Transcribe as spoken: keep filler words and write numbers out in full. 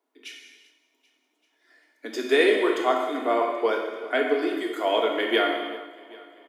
And today we're talking about what I believe you called, and maybe I'm